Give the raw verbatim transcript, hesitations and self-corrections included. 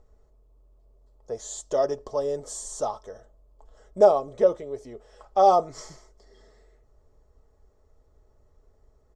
They started playing soccer. No, I'm joking with you. Um,